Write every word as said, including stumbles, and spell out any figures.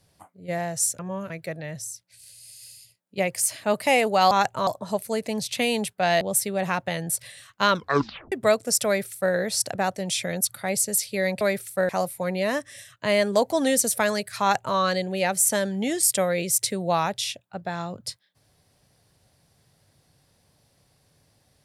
Yes. Oh my goodness. Yikes. Okay, well, uh, I'll hopefully things change, but we'll see what happens. Um, I broke the story first about the insurance crisis here in story for California, and local news has finally caught on, and we have some news stories to watch about